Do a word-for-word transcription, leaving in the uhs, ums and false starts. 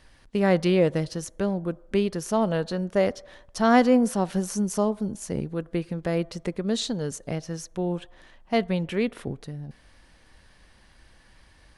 The idea that his bill would be dishonoured and that tidings of his insolvency would be conveyed to the commissioners at his board had been dreadful to him.